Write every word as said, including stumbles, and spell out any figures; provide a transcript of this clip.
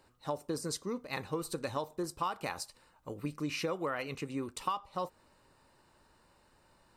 Health Business Group and host of the Health Biz Podcast, a weekly show where I interview top health